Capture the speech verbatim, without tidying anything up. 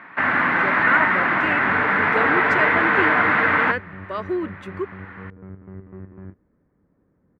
यथा वर्गे गौ चर्वन्ति तत् बहु जुगुप्